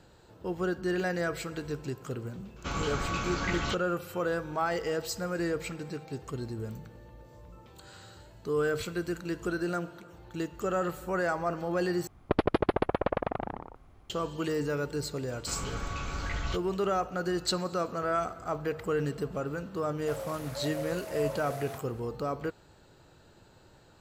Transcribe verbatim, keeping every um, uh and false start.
উপরে থ্রি লাইনে অপশনটিতে ক্লিক করবেন। এই অপশনটি ক্লিক করার পরে মাই অ্যাপস নামের এই অপশনটিতে ক্লিক করে দিবেন। তো এই অপশনটিতে ক্লিক করে দিলাম। ক্লিক করার পরে আমার মোবাইলের সবগুলি এই জায়গাতে চলে আসছে। তো বন্ধুরা আপনাদের ইচ্ছা মতো আপনারা আপডেট করে নিতে পারবেন। তো আমি এখন জিমেল এইটা আপডেট করব। তো আপডেট